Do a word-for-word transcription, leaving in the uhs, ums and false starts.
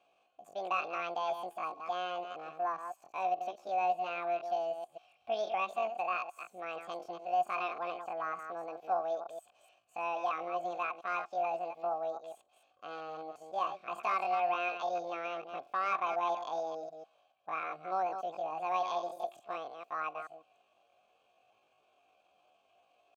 It's been about nine days since I began, and I've lost over two kilos now, which is pretty aggressive, but that's my intention for this. I don't want it to last more than four weeks. So yeah, I'm losing about five kilos in four weeks. And yeah, I started at around eighty-nine point five. I weighed eighty, wow, more than two kilos. I weighed eighty-six point five.